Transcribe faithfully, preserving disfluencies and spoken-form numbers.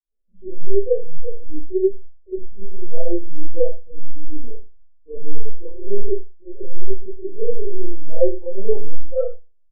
Sus metas establecer en comunidades de língua brasileira. Por meio desse documento, determinou-se o primeiro de maio como momento para